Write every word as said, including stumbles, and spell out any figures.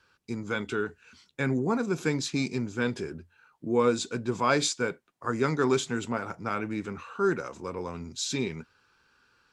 inventor. And one of the things he invented was a device that our younger listeners might not have even heard of, let alone seen.